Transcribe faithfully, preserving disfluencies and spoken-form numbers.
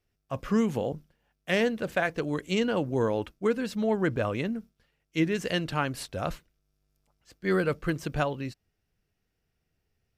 approval, and the fact that we're in a world where there's more rebellion. It is end-time stuff. Spirit of principalities.